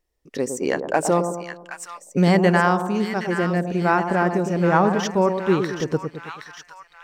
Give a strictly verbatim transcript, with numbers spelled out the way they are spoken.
interessiert. Also, wir haben dann auch vielfach in den Privatradios Autosport berichtet.